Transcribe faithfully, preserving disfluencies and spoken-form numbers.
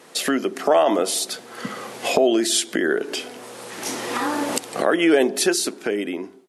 through the promised Holy Spirit. Are you anticipating